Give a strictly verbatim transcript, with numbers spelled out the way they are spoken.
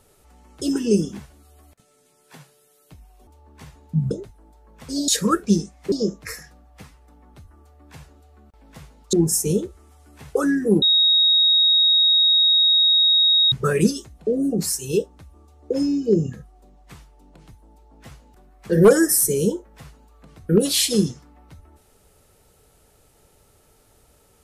इमली। ब छोटी ईख। उ से उल्लू। बड़ी ऊ से ऊन। र से ऋषि।